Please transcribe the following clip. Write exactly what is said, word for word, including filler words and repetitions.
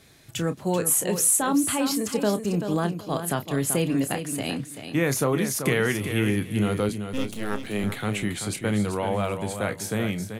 To reports, reports of some, of some patients, patients developing, developing blood clots after receiving the vaccine. vaccine. Yeah, so it yeah, is so scary, it is scary to hear, you know, those big European countries suspending the rollout of this vaccine.